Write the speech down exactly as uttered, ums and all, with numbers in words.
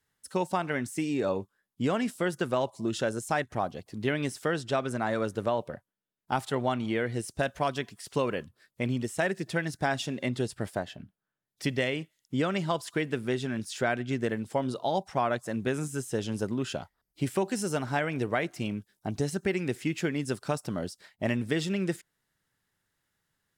Its co-founder and C E O, Yoni first developed Lusha as a side project during his first job as an iOS developer. After one year, his pet project exploded, and he decided to turn his passion into his profession. Today, Yoni helps create the vision and strategy that informs all products and business decisions at Lusha. He focuses on hiring the right team, anticipating the future needs of customers, and envisioning the future